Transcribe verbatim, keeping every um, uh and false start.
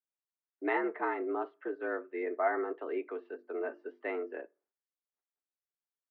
Mankind must preserve the environmental ecosystem that sustains it.